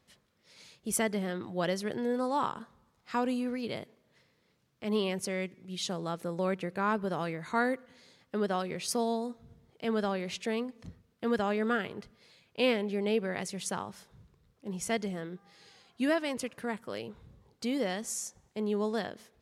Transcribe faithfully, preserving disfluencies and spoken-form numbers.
He said to him, "What is written in the law? How do you read it?" And he answered, "You shall love the Lord your God with all your heart and with all your soul and with all your strength and with all your mind, and your neighbor as yourself." And he said to him, "You have answered correctly. Do this, and you will live."